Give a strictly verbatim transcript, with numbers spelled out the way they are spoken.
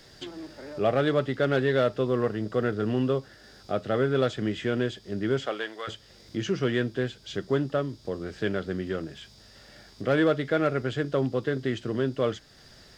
La Radio Vaticana llega a todos los rincones del mundo a través de las emisiones en diversas lenguas y sus oyentes se cuentan por decenas de millones. Radio Vaticana representa un potente instrumento al